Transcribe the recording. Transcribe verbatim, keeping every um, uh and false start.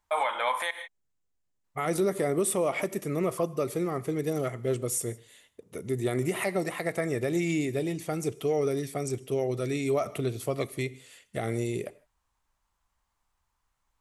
اول لو في. عايز اقول لك يعني، بص، هو حته ان انا افضل فيلم عن فيلم دي انا ما بحبهاش، بس د- د- يعني دي حاجه ودي حاجه تانية. ده ليه ده ليه الفانز بتوعه، وده ليه الفانز بتوعه، وده ليه وقته اللي تتفرج فيه يعني.